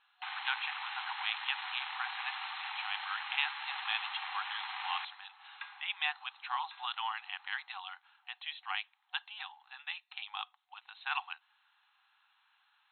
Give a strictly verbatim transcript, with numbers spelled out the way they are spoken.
Production was underway at F D A President Tim Scheinberg and his managing partner Lou Wasserman. They met with Charles Bledorn and Barry Diller and to strike a deal, and they came up with a settlement.